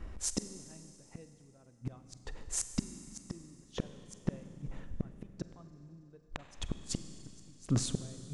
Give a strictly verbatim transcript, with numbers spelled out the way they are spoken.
Still hangs the hedge without a gust. Still, still the shadows stay. My feet upon the moonlit dust proceed with ceaseless sway.